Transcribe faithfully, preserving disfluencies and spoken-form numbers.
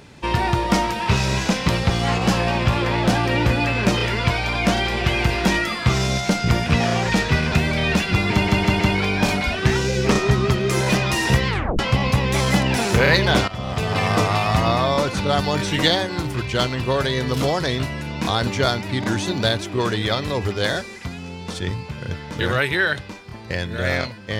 Hey now, it's time once again for John and Gordy in the morning. I'm John Peterson. That's Gordy Young over there. See? Right there. You're right here. And, here uh, and